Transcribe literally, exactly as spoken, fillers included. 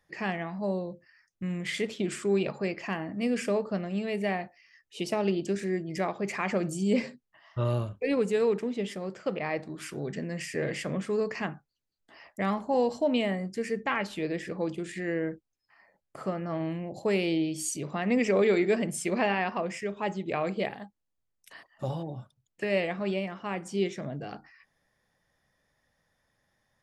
看，然后嗯，实体书也会看。那个时候可能因为在学校里，就是你知道会查手机，啊，所以我觉得我中学时候特别爱读书，真的是什么书都看。然后后面就是大学的时候，就是可能会喜欢。那个时候有一个很奇怪的爱好是话剧表演，哦，对，然后演演话剧什么的。